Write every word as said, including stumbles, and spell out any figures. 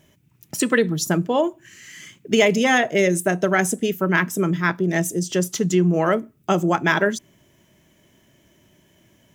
super duper simple. The idea is that the recipe for maximum happiness is just to do more of, of what matters.